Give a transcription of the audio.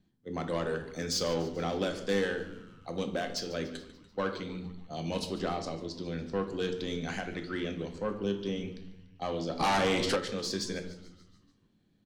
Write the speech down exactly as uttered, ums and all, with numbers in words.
with my daughter. And so when I left there, I went back to like working uh, multiple jobs. I was doing forklifting. I had a degree in doing forklifting. I was an I A instructional assistant